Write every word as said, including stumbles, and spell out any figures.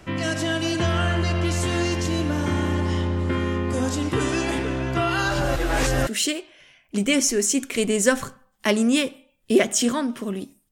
여전히 널 느낄 수 있지만 꺼진 불꽃. Touché, l'idée c'est aussi de créer des offres alignées et attirantes pour lui.